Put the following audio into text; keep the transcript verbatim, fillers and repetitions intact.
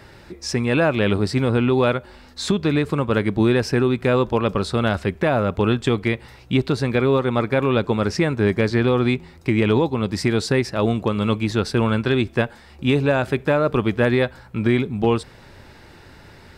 señalarle a los vecinos del lugar su teléfono para que pudiera ser ubicado por la persona afectada por el choque, y esto se encargó de remarcarlo la comerciante de calle Lordi, que dialogó con Noticiero seis aun cuando no quiso hacer una entrevista, y es la afectada propietaria del bolso.